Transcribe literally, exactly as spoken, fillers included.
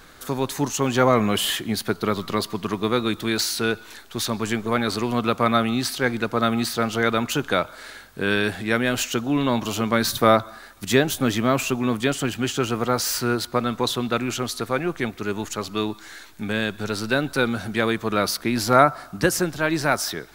twórczą działalność Inspektoratu Transportu Drogowego i tu, jest, tu są podziękowania zarówno dla pana ministra, jak i dla pana ministra Andrzeja Adamczyka. Ja miałem szczególną, proszę państwa, wdzięczność i mam szczególną wdzięczność, myślę, że wraz z panem posłem Dariuszem Stefaniukiem, który wówczas był prezydentem Białej Podlaskiej, za decentralizację.